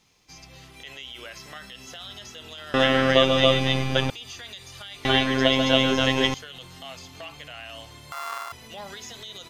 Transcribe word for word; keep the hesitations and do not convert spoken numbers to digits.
in the U S market, selling a similar array, but featuring a tiger dressed up as a signature Lacoste crocodile. More recently,